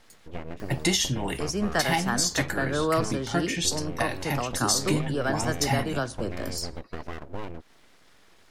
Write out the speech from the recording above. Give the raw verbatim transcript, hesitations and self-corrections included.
Additionally, ten stickers can be purchased that attach to the skin while tapping.